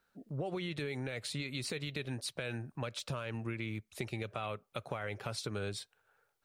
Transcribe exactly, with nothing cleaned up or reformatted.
What were you doing next? You, you said you didn't spend much time really thinking about acquiring customers.